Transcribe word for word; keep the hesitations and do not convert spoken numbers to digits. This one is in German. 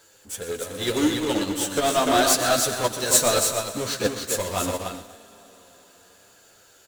Felder wie Rüben und Körner, Mais, Ernte kommt deshalb nur schleppend voran.